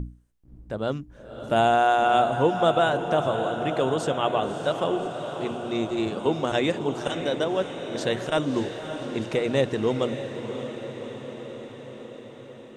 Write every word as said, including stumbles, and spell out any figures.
تمام. فهم بقى اتفقوا، امريكا وروسيا مع بعض اتفقوا ان هم هيحموا الخندق دوت، مش هيخلوا الكائنات اللي هم